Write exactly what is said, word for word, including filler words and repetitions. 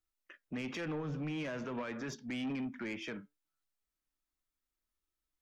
Nature knows me as the wisest being in creation.